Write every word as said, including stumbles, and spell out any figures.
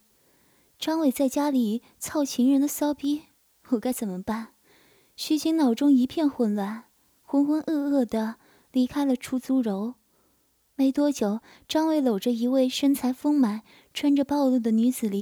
张伟在家里操情人的骚逼，我该怎么办？徐晴脑中一片混乱，浑浑噩噩的离开了出租楼。没多久，张伟搂着一位身材丰满、穿着暴露的女子离